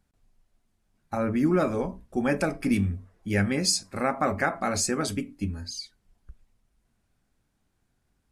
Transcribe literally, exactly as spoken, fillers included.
El violador comet el crim i a més rapa el cap a les seves víctimes.